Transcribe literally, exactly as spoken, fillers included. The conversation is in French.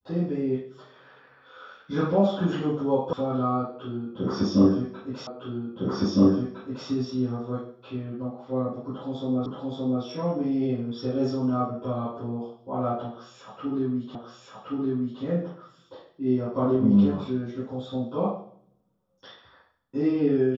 mais je pense que je ne bois pas voilà, de, de Excessive. avec, ex- de, de- Excessive. avec excessive, avec euh, donc voilà beaucoup de consommation, de consommation, mais euh, c'est raisonnable par rapport voilà donc surtout les week-ends, surtout les week-ends et à part les week-ends Hmm. je, je ne consomme pas et euh,